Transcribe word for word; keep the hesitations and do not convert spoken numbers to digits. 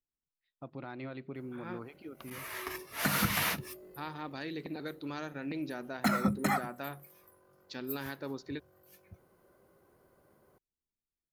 अब पुरानी वाली पूरी हाँ लोहे की होती है। हाँ हाँ भाई, लेकिन अगर तुम्हारा रनिंग ज्यादा है, अगर तुम्हें ज्यादा चलना है, तब उसके लिए